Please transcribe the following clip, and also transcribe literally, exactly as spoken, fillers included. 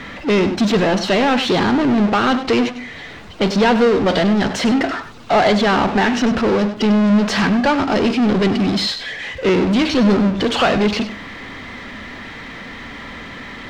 Øh, de kan være svære at fjerne, men bare det, at jeg ved, hvordan jeg tænker, og at jeg er opmærksom på, at det er mine tanker, og ikke nødvendigvis øh, virkeligheden, det tror jeg virkelig